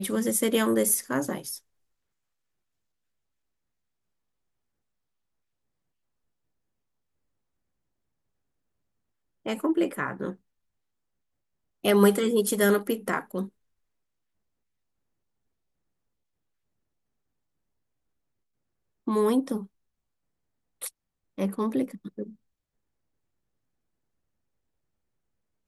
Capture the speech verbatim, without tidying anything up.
você seria um desses casais. É complicado. É muita gente dando pitaco. Muito. É complicado.